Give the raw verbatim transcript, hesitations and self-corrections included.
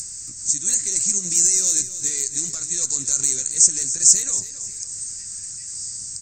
Si tuvieras que elegir un video de, de, de un partido contra River, ¿es el del tres cero?